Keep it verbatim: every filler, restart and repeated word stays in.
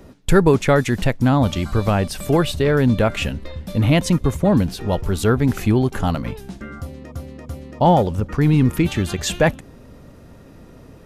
Turbocharger technology provides forced air induction, enhancing performance while preserving fuel economy. All of the premium features expected